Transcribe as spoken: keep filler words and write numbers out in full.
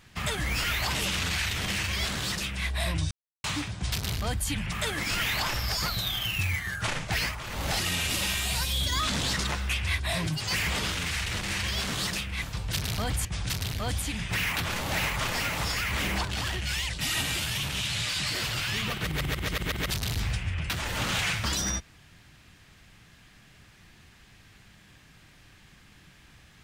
落ちる。落ち落ちる。